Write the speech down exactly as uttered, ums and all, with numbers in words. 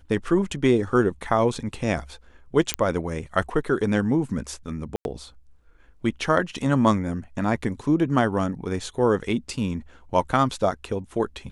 They proved to be a herd of cows and calves, which, by the way, are quicker in their movements than the bulls. We charged in among them, and I concluded my run with a score of eighteen, while Comstock killed fourteen.